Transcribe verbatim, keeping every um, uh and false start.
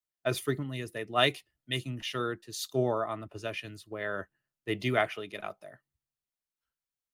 as frequently as they'd like, making sure to score on the possessions where they do actually get out there.